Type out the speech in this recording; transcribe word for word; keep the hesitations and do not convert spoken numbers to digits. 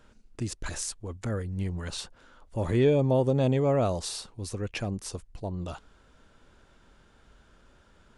These pests were very numerous, for here more than anywhere else was there a chance of plunder.